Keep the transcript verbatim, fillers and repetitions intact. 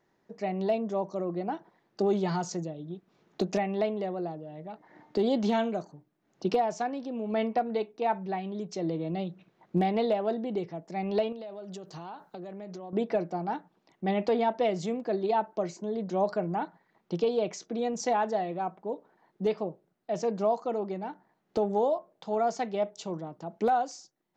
Trend line draw करोगे ना तो वो यहाँ से जाएगी, तो ट्रेंड लाइन लेवल आ जाएगा। तो ये ध्यान रखो, ठीक है। ऐसा नहीं कि मोमेंटम देख के आप ब्लाइंडली चले गए, नहीं, मैंने लेवल भी देखा, ट्रेंड लाइन लेवल जो था अगर मैं ड्रॉ भी करता ना, मैंने तो यहाँ पे एज्यूम कर लिया, आप पर्सनली ड्रॉ करना, ठीक है। ये एक्सपीरियंस से आ जाएगा आपको। देखो ऐसे ड्रॉ करोगे ना तो वो थोड़ा सा गैप छोड़ रहा था, प्लस